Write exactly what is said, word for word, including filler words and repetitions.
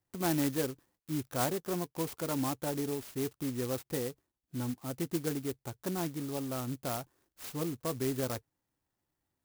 Manager ಈ ಕಾರ್ಯಕ್ರಮಕ್ಕೋಸ್ಕರ ಮಾತಾಡಿರೋ safety ವ್ಯವಸ್ಥೆ ನಮ್ ಅತಿಥಿಗಳಿಗೆ ತಕ್ಕನಾಗಿಲ್ವಲ್ಲ ಅಂತ ಸ್ವಲ್ಪ ಬೇಜಾರಾಗ್ತಿದೆ.